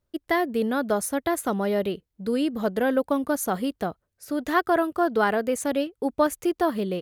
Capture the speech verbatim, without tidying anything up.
ପିତା ଦିନ ଦଶଟା ସମୟରେ ଦୁଇ ଭଦ୍ରଲୋକଙ୍କ ସହିତ ସୁଧାକରଙ୍କ ଦ୍ୱାରଦେଶରେ ଉପସ୍ଥିତ ହେଲେ ।